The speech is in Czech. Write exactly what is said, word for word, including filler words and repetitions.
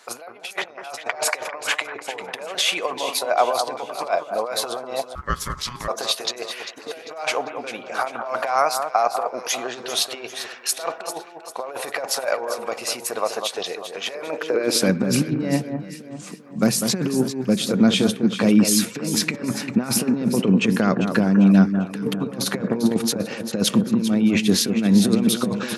Zdravím všechny házkářské fanoušky po delší odmlce a vlastně po prvé nové sezóně dvacet čtyři. Je to váš oblíbený handballcast a to u příležitosti startu kvalifikace Euro dva tisíce dvacet čtyři. Žen, které se ve Zlíně ve středu ve čtvrt na šest utkají s Finskem. Následně potom čeká utkání na české polovovce. V té skupině mají ještě silné Nizozemsko.